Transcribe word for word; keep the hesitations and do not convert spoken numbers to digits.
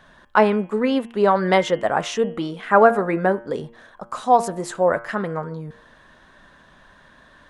I am grieved beyond measure that I should be, however remotely, a cause of this horror coming on you.